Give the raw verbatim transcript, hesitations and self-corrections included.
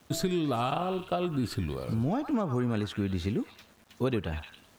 লাল কাল দিছিলোঁ আৰু মই তোমাৰ ভৰি মালিচ কৰি দিছিলোঁ অ' দেউতা